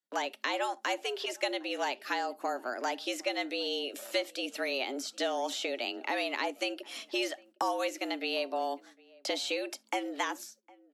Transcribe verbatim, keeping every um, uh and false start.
Like, I don't, I think he's going to be like Kyle Korver. Like, he's going to be fifty-three and still shooting. I mean, I think he's always going to be able to shoot, and that's